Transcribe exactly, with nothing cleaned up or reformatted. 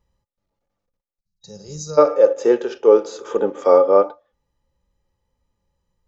Theresa erzählte stolz von dem Fahrrad.